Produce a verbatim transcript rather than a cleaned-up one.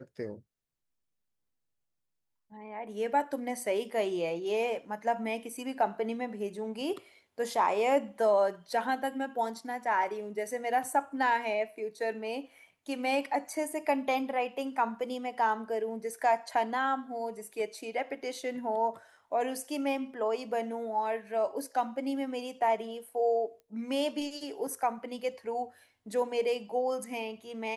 सकते हो। हाँ यार, ये बात तुमने सही कही है। ये मतलब मैं किसी भी कंपनी में भेजूंगी तो शायद जहां तक मैं पहुंचना चाह रही हूँ, जैसे मेरा सपना है फ्यूचर में कि मैं एक अच्छे से कंटेंट राइटिंग कंपनी में काम करूँ जिसका अच्छा नाम हो, जिसकी अच्छी रेपुटेशन हो, और उसकी मैं एम्प्लॉय बनूं और उस कंपनी में मेरी तारीफ हो। मैं भी उस कंपनी के थ्रू जो मेरे गोल्स हैं कि मैं